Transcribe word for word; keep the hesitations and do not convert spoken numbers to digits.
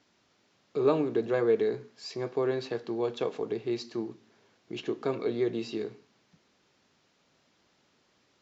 along with the dry weather Singaporeans have to watch out for the haze too which could come earlier this year